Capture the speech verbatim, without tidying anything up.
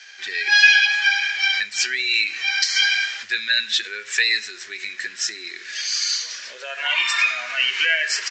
in three dimension phases we can conceive. Вот одна истина, она является